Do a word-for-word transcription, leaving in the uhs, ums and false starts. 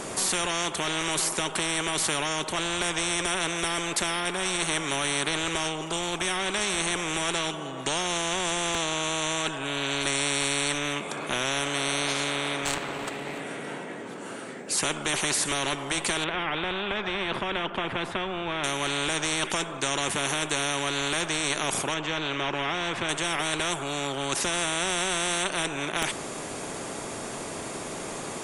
الصراط المستقيم صراط الذين أنعمت عليهم غير المغضوب عليهم ولا الضالين آمين. سبح اسم ربك الأعلى الذي خلق فسوى والذي قدر فهدى والذي أخرج المرعى فجعله غثاء أحوى